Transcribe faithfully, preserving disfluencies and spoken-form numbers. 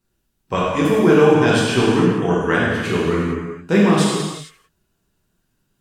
But if a widow has children or grandchildren, they must